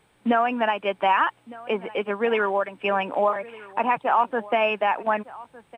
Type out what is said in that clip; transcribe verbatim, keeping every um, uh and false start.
knowing that I did that is, is a really rewarding feeling. Or I'd have to also say that when